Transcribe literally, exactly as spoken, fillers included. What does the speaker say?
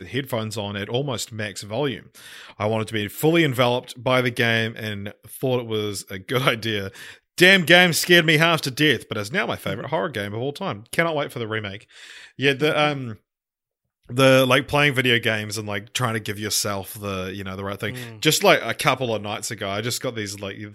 the headphones on at almost max volume. I wanted to be fully enveloped by the game and thought it was a good idea. Damn game scared me half to death, but it's now my favorite horror game of all time. Cannot wait for the remake. Yeah, the um, the like playing video games and like trying to give yourself the you know the right thing. Mm. Just like a couple of nights ago, I just got these like